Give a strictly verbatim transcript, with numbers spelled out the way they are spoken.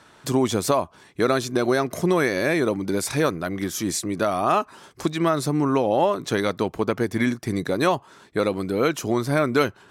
들어오셔서 열한 시 내 고향 코너에 여러분들의 사연 남길 수 있습니다. 푸짐한 선물로 저희가 또 보답해 드릴 테니까요. 여러분들 좋은 사연들